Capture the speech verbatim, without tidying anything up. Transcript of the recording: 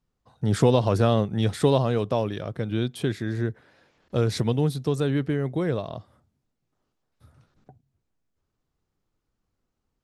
你说的好像你说的好像有道理啊，感觉确实是，呃，什么东西都在越变越贵了啊。